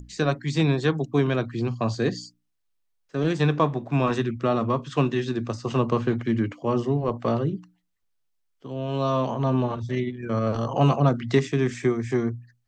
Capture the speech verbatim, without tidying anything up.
C'est la cuisine. J'ai beaucoup aimé la cuisine française. C'est vrai que je n'ai pas beaucoup mangé de plats là-bas, puisqu'on était juste des passages, on n'a pas fait plus de trois jours à Paris. On a, on a mangé, euh, on a, on habitait chez le, chez, chez,